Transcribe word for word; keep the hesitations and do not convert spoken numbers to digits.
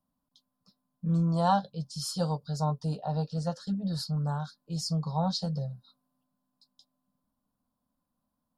Mignard est ici représenté avec les attributs de son art et son grand chef-d'œuvre.